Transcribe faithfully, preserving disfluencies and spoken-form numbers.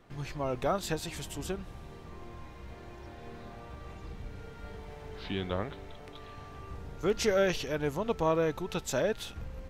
Euch mal ganz herzlich fürs Zusehen. Vielen Dank. Wünsche euch eine wunderbare, gute Zeit.